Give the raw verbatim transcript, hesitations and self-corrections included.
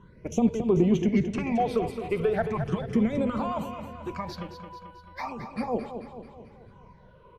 But some people, they used to eat ten morsels. If they have to drop to nine and a half, they can't sleep. How? How?